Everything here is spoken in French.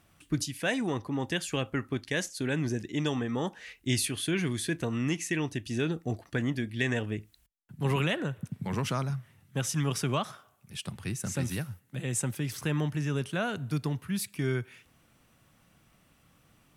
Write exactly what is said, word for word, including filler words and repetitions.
Spotify ou un commentaire sur Apple Podcast, cela nous aide énormément. Et sur ce, je vous souhaite un excellent épisode en compagnie de Glenn Hervé. Bonjour Glenn. Bonjour Charles. Merci de me recevoir. Je t'en prie, c'est un ça plaisir. Me, ça me fait extrêmement plaisir d'être là, d'autant plus que